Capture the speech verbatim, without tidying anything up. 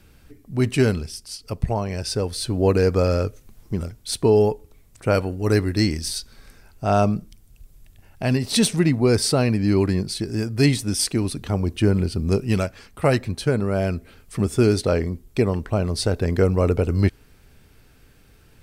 We're journalists applying ourselves to whatever, you know, sport, travel, whatever it is. Um, and it's just really worth saying to the audience, these are the skills that come with journalism. That, you know, Craig can turn around from a Thursday and get on a plane on Saturday and go and write about a mission.